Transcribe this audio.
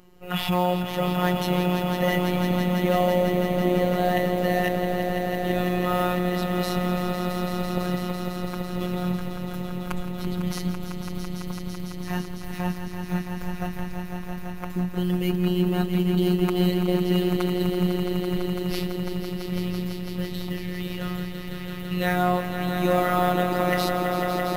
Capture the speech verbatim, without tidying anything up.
Home from hunting, then you'll realize that your mom is missing. She's missing. Who's gonna make me my baby now you're on a quest.